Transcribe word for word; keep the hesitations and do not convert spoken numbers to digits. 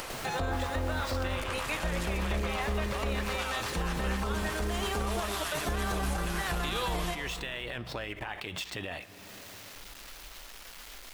Your stay and play package today.